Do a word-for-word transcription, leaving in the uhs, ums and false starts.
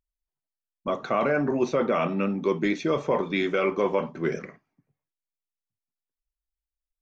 Mae Karen, Ruth ac Ann yn gobeithio hyfforddi fel gofodwyr.